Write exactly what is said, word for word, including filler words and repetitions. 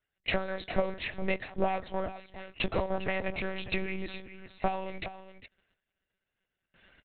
Counter's coach makes Wadsworth took over manager's duties following